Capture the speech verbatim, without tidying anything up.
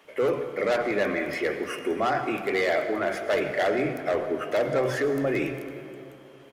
Tot ràpidament s'hi acostumà i creà un espai càlid al costat del seu marit.